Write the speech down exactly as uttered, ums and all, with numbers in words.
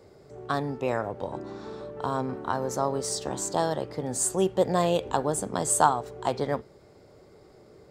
unbearable. Um, I was always stressed out. I couldn't sleep at night. I wasn't myself. I didn't